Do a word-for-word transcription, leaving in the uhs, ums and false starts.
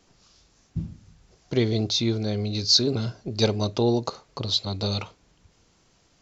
превентивная медицина дерматолог краснодар